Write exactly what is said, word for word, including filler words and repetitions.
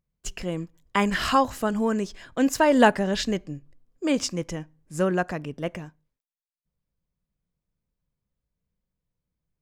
Creme, ein Hauch von Honig und zwei lockere Schnitten. Milchschnitte, so locker geht lecker.